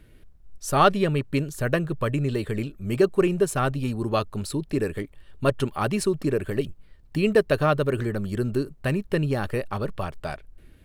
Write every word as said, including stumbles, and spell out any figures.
சாதி அமைப்பின் சடங்கு படிநிலைகளில் மிகக் குறைந்த சாதியை உருவாக்கும் சூத்திரர்கள் மற்றும் அதிசூத்திரர்களை தீண்டத்தகாதவர்களிடம் இருந்து தனித்தனியாக அவர் பார்த்தார்.